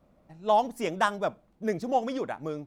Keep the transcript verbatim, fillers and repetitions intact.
ร้องเสียงดังแบบหนึ่งชั่วโมงไม่หยุดอะมึง